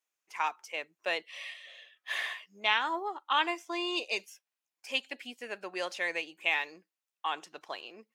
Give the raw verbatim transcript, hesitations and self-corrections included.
top tip. But now, honestly, it's take the pieces of the wheelchair that you can onto the plane.